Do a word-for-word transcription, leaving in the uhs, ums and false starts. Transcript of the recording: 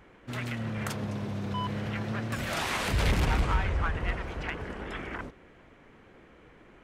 Take it. You rest of your life. Have eyes on enemy tank.